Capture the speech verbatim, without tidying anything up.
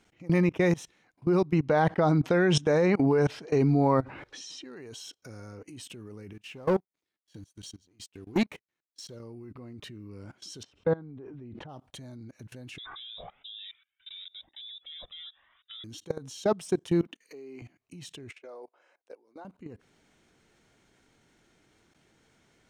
In any case, we'll be back on Thursday with a more serious uh, Easter-related show, since this is Easter week. So we're going to uh, suspend the top ten adventures. Instead, substitute a Easter show that will not be a